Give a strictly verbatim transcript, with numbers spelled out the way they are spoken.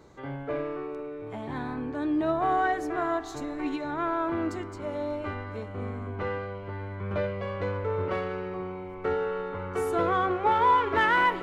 and the noise much too young to take. Someone might